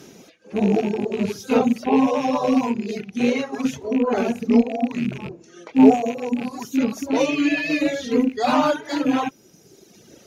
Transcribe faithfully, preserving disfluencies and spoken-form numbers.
Пустом вспомнит девушку родную, пусть услышит, как она